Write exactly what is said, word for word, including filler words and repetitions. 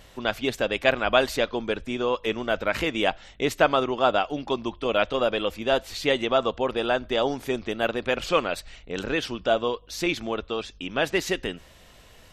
Una fiesta de carnaval se ha convertido en una tragedia. Esta madrugada, un conductor a toda velocidad se ha llevado por delante a un centenar de personas. El resultado, seis muertos y más de setenta.